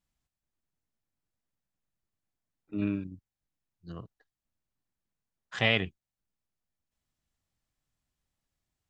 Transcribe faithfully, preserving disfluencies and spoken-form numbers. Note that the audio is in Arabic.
امم. خالد.